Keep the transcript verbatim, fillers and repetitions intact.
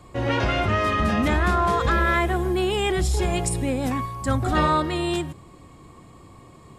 Now I don't need a Shakespeare, don't call me